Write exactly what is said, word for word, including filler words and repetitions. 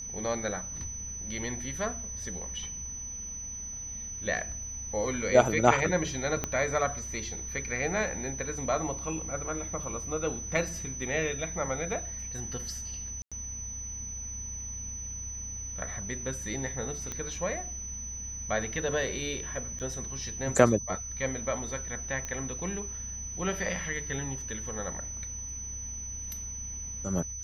ونقعد نلعب جيمين فيفا سيبه وامشي. لا واقول له ايه الفكره هنا؟ مش ان انا كنت عايز العب بلاي ستيشن، الفكره هنا ان انت لازم بعد ما تخلص، بعد ما اللي احنا خلصناه ده وترس الدماغ اللي احنا عملناه ده لازم تفصل. فانا حبيت بس ايه ان احنا نفصل كده شويه، بعد كده بقى ايه حابب مثلا تخش تنام نكمل تكمل بقى مذاكره بتاع الكلام ده كله، ولو في اي حاجه كلمني في التليفون انا معاك. تمام.